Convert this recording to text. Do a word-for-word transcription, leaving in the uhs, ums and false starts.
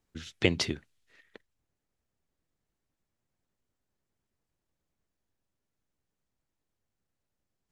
you've been to?